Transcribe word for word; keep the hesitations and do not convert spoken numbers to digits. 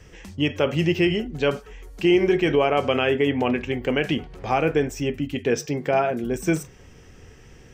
ये तभी दिखेगी जब केंद्र के द्वारा बनाई गई मॉनिटरिंग कमेटी भारत एनसीएपी की टेस्टिंग का एनालिसिस